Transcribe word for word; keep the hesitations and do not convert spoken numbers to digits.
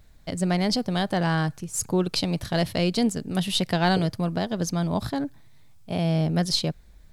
זה מעניין שאת אומרת על התסכול כשמתחלף אייג'נט, זה משהו שקרה לנו אתמול בערב, הזמנו אוכל, מאיזושהי